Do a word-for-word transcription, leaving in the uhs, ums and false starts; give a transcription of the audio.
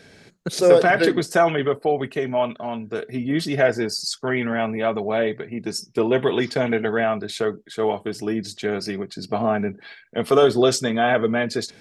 So, so Patrick the, was telling me before we came on on that he usually has his screen around the other way, but he just deliberately turned it around to show show off his Leeds jersey, which is behind. And and for those listening, I have a Manchester